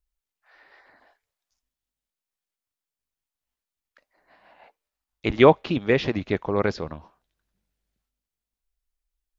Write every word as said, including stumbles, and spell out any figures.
E gli occhi invece di che colore sono?